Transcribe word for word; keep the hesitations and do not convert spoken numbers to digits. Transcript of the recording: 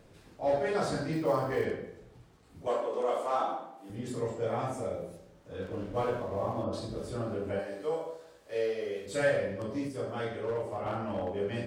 Ho appena sentito anche un quarto d'ora fa il ministro Speranza, eh, con il quale parlavamo della situazione del Veneto, e c'è notizia ormai che loro faranno ovviamente